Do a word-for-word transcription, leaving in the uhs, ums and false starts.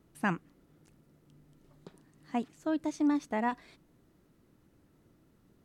さん。はい、そういたしましたら